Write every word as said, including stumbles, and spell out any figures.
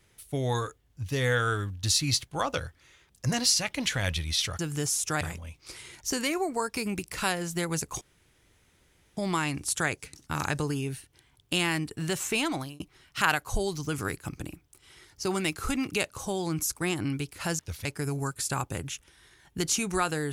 for their deceased brother. And then a second tragedy struck of this strike. Family. So they were working because there was a coal mine strike, uh, I believe, and the family had a coal delivery company. So when they couldn't get coal in Scranton because of the strike or the work stoppage, the two brothers